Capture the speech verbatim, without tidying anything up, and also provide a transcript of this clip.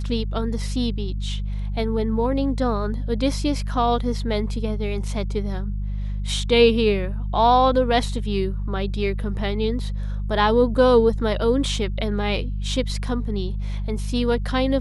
asleep on the sea beach, and when morning dawned, Odysseus called his men together and said to them, "Stay here, all the rest of you, my dear companions, but I will go with my own ship and my ship's company and see what kind of